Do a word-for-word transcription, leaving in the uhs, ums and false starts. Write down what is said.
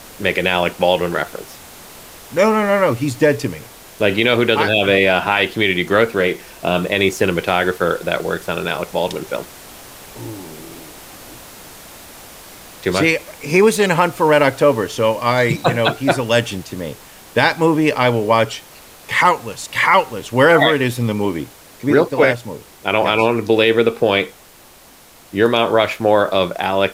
make an Alec Baldwin reference. No, no, no, no. He's dead to me. Like, you know who doesn't I, have a uh, high community growth rate? Um, any cinematographer that works on an Alec Baldwin film. Too much? See, he was in Hunt for Red October, so I, you know, he's a legend to me. That movie I will watch countless, countless, wherever right. it is in the movie. Could be Real like the quick, last movie. I don't, yes. I don't want to belabor the point. Your Mount Rushmore of Alec